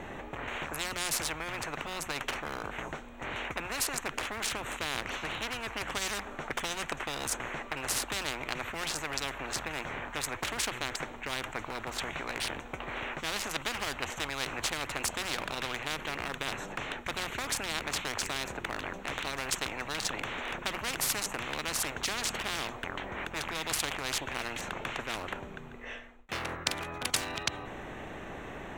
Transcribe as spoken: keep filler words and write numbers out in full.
As the animals are moving to the poles, they curve. And this is the crucial fact. The heating at the equator, the cold at the poles, and the spinning, and the forces that result from the spinning, those are the crucial facts that drive the global circulation. Now, this is a bit hard to stimulate in the Channel ten studio, although we have done our best. But there are folks in the Atmospheric Science Department at Colorado State University who have a great system that let us see just how these global circulation patterns develop.